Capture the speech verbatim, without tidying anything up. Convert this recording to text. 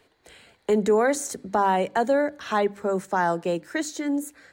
Endorsed by other high-profile gay Christians